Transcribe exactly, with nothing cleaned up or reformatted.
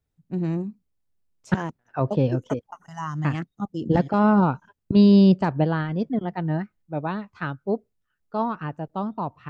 อือหือใช่โอเคโอเคก็คือจะจับเวลาไหมค่ะอ่ะเอาบีบไหมแล้วก็มีจับเวลานิดนึงแล้วกันเนอะแบบว่าถามปุ๊บก็อาจจะต้องตอบภ